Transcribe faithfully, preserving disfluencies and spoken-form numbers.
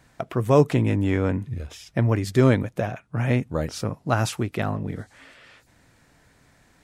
uh, provoking in you and yes. and what he's doing with that, right? Right. So last week, Alan, we were